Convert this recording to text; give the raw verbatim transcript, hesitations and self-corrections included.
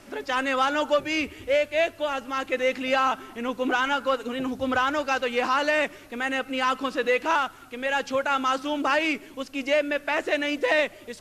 चाहने वालों को भी एक एक को आजमा के देख लिया। इन हुक्मरानों को इन हुक्मरानों का तो ये हाल है कि मैंने अपनी आंखों से देखा कि मेरा छोटा मासूम भाई, उसकी जेब में पैसे नहीं थे,